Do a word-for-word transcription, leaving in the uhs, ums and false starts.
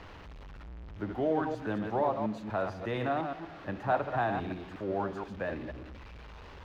The gorge then broadens past Dana and Tatopani towards Beni.